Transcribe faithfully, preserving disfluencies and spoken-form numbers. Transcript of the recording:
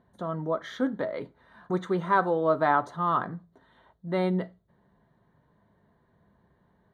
on what should be, which we have all of our time, then